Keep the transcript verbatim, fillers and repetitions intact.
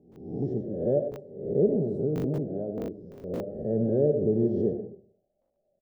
Emre Demirci.